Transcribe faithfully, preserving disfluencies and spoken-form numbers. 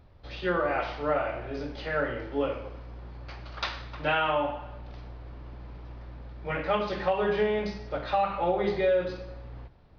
pure ash red. It isn't carrying blue. Now, when it comes to color genes, the cock always gives